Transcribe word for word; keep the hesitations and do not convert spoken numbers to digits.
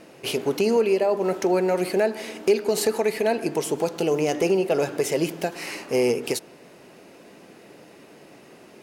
Ejecutivo liderado por nuestro gobernador regional, el Consejo Regional y por supuesto la unidad técnica, los especialistas eh, que